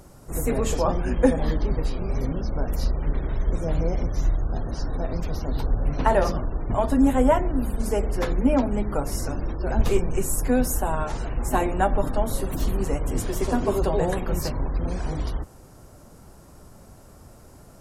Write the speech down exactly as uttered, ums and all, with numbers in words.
C'est vos choix. Alors, Anthony Ryan, vous êtes né en Écosse. Et est-ce que ça, ça a une importance sur qui vous êtes? Est-ce que c'est important d'être écossais?